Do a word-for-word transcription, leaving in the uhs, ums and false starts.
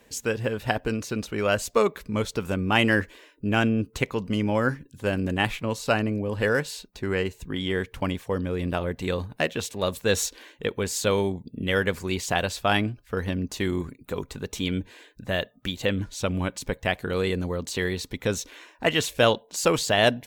that have happened since we last spoke, most of them minor. None tickled me more than the Nationals signing Will Harris to a three-year, twenty-four million dollars deal. I just love this. It was so narratively satisfying for him to go to the team that beat him somewhat spectacularly in the World Series, because I just felt so sad